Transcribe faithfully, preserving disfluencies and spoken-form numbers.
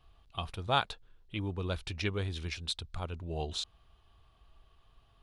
After that, he will be left to gibber his visions to padded walls.